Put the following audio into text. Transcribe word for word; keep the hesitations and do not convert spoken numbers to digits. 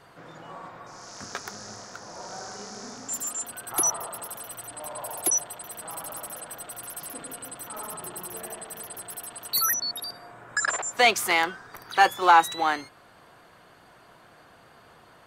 Thanks, Sam. That's the last one.